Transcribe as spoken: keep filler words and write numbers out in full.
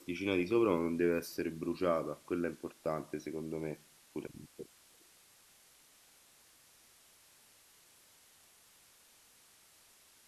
Vicina di sopra non deve essere bruciata, quello è importante secondo me. Pure.